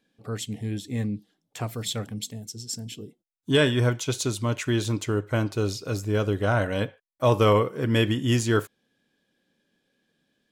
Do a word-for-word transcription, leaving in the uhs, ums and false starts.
a person who's in tougher circumstances, essentially. Yeah, you have just as much reason to repent as, as the other guy, right? Although it may be easier.